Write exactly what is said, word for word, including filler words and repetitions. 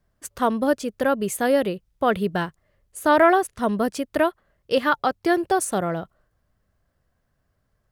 ସ୍ତମ୍ଭଚିତ୍ର ବିଷୟରେ ପଢ଼ିବା। ସରଳ ସ୍ତମ୍ଭଚିତ୍ର, ଏହା ଅତ୍ୟନ୍ତ ସରଳ ।